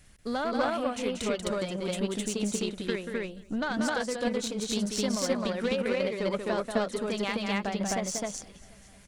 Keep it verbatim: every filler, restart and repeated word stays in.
Love, love or hatred toward the thing which we conceive to be free must, other conditions being similar, be greater than if it felt toward the thing acting by necessity.